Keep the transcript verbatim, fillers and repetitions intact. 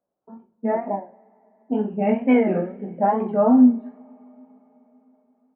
Y otra vez, el jefe del hospital Jones.